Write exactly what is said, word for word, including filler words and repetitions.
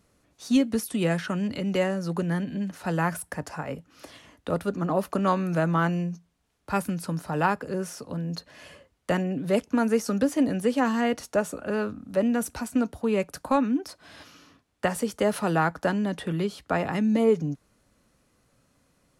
Hier bist du ja schon in der sogenannten Verlagskartei. Dort wird man aufgenommen, wenn man passend zum Verlag ist, und dann wägt man sich so ein bisschen in Sicherheit, dass, äh, wenn das passende Projekt kommt, dass sich der Verlag dann natürlich bei einem melden.